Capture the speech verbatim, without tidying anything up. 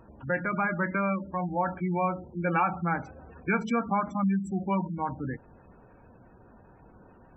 better by better from what he was in the last match. Just your thoughts on his superb nod today.